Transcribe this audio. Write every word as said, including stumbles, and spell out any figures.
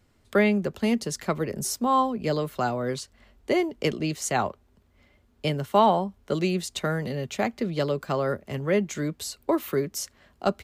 Spring, the plant is covered in small yellow flowers, then it leaves out. In the fall, the leaves turn an attractive yellow color and red drupes or fruits appear.